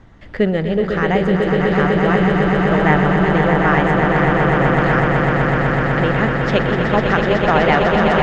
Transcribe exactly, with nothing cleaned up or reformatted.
คืนเงินให้ลูกค้าได้จริงๆนะคะเพราะว่าโรงแรมเรามีนโยบายสำหรับการคืนเงินค่ะอันนี้ถ้าเช็คอินเข้าพักเรียบร้อยแล้ว